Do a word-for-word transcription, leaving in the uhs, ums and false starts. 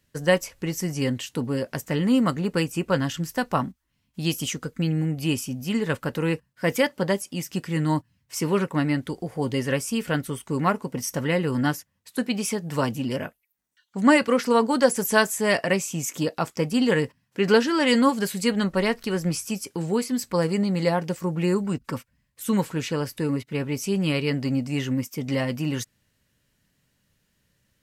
создать прецедент, чтобы остальные могли пойти по нашим стопам. Есть еще как минимум десять дилеров, которые хотят подать иски к Рено. Всего же к моменту ухода из России французскую марку представляли у нас сто пятьдесят два дилера. В мае прошлого года Ассоциация «Российские автодилеры» предложила Рено в досудебном порядке возместить восемь с половиной миллиардов рублей убытков. Сумма включала стоимость приобретения и аренды недвижимости для дилерских